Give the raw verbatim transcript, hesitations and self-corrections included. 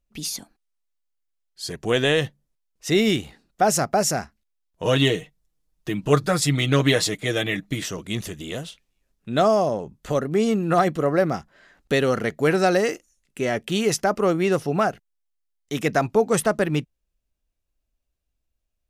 piso. ¿Se puede? Sí, pasa, pasa. Oye, ¿te importa si mi novia se queda en el piso quince días? No, por mí no hay problema, pero recuérdale que aquí está prohibido fumar y que tampoco está permitido